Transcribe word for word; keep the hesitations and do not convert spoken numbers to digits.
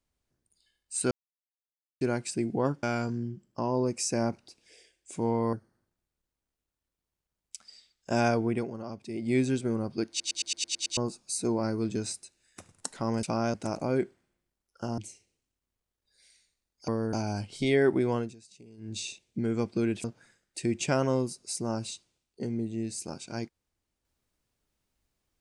So it should actually work, um, all except for uh, we don't want to update users, we want to upload channels, so I will just comment file that out. And for uh, here we want to just change move uploaded to channels slash images slash icon.